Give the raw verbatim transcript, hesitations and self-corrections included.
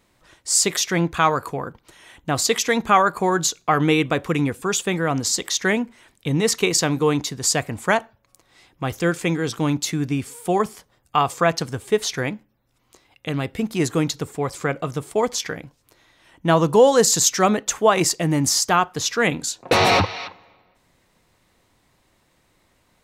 six-string power chord. Now, six-string power chords are made by putting your first finger on the sixth string. In this case, I'm going to the second fret. My third finger is going to the fourth uh, fret of the fifth string, and my pinky is going to the fourth fret of the fourth string. Now, the goal is to strum it twice and then stop the strings.